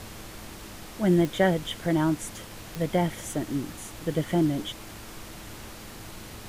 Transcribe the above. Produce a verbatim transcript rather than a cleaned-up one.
When the judge pronounced the death sentence, the defendant